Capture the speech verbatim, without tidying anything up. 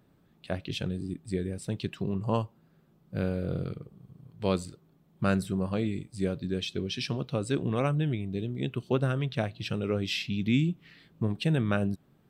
کهکشان زیادی هستن که تو اونها باز منظومه های زیادی داشته باشه، شما تازه اونا رو هم نمیگین، دارین میگین تو خود همین کهکشان راه شیری ممکنه من